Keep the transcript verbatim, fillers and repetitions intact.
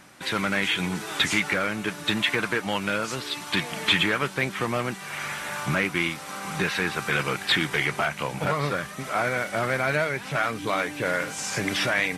Determination to keep going. Did, didn't you get a bit more nervous? Did, did you ever think for a moment, maybe this is a bit of a too big a battle? Well, uh, I, I mean, I know it sounds like uh, insane